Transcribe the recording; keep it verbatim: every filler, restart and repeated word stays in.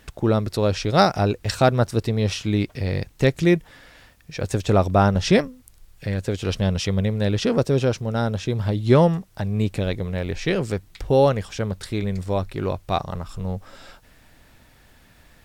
כולם בצורה ישירה. על אחד מהצוותים יש לי טק ליד, שהצוות של ארבעה אנשים, הצוות של השני אנשים אני מנהל ישיר, והצוות של השמונה אנשים היום אני כרגע מנהל ישיר, ופה אני חושב מתחיל לנבוע כאילו הפער. אנחנו